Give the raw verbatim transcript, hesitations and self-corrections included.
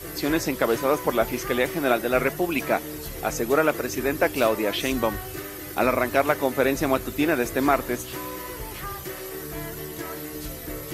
acciones encabezadas por la Fiscalía General de la República, asegura la presidenta Claudia Sheinbaum. Al arrancar la conferencia matutina de este martes,